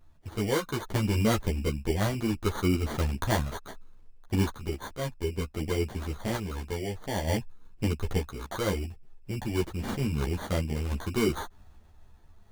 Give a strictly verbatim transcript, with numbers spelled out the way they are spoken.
If the workers can do nothing but blindly pursue the same tasks, it is to be expected that the wages of farm labor will fall, in a particular trade, into which machinery is suddenly introduced.